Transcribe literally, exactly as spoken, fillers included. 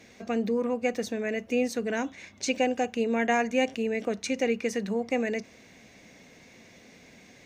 अपन दूर हो गया तो इसमें मैंने तीन सौ ग्राम चिकन का कीमा डाल दिया। कीमे को अच्छी तरीके से धो के मैंने